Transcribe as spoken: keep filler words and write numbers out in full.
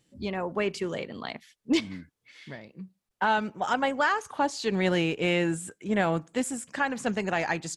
you know, way too late in life. Mm-hmm. Right. Um, my last question really is, you know, this is kind of something that I, I just